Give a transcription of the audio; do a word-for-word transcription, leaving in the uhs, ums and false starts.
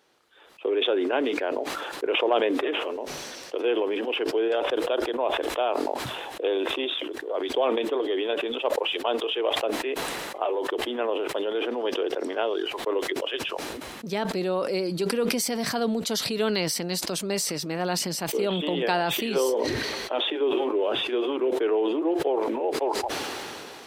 sobre esa dinámica, ¿no? Pero solamente eso, ¿no? Entonces lo mismo se puede acertar que no acertar, ¿no? El C I S habitualmente lo que viene haciendo es aproximándose bastante a lo que opinan los españoles en un momento determinado, y eso fue lo que hemos hecho. Ya, pero eh, yo creo que se ha dejado muchos jirones en estos meses, me da la sensación, pues sí, con cada C I S. Ha sido duro, ha sido duro, pero duro por no por